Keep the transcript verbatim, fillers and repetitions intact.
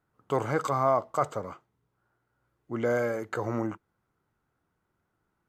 ترهقها قترة. أولئك هم